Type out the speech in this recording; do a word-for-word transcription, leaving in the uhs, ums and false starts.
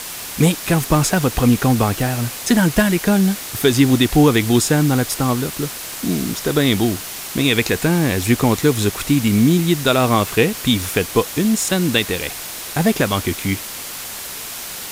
Mais quand vous pensez à votre premier compte bancaire, tu sais, dans le temps à l'école, là, vous faisiez vos dépôts avec vos scènes dans la petite enveloppe. Là. Hum, c'était bien beau. Mais avec le temps, ce vieux compte-là vous a coûté des milliers de dollars en frais, puis vous ne faites pas une scène d'intérêt. Avec la Banque Q,